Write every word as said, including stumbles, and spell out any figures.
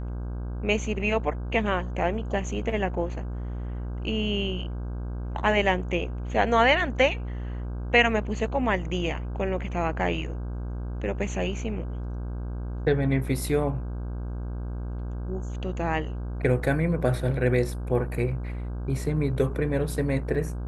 Me sirvió porque, ajá, estaba en mi casita y la cosa. Y adelanté. O sea, no adelanté, pero me puse como al día con lo que estaba caído. Pero pesadísimo. Te benefició. Uf, total. Creo que a mí me pasó al revés porque hice mis dos primeros semestres